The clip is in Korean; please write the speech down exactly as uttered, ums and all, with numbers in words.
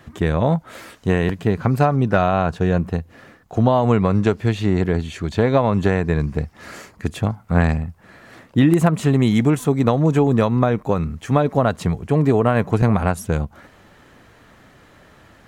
할게요. 예, 이렇게 감사합니다. 저희한테 고마움을 먼저 표시를 해주시고 제가 먼저 해야 되는데 그렇죠? 네. 일이삼칠 님이 이불 속이 너무 좋은 연말권, 주말권 아침. 쫑디 올 한 해 고생 많았어요.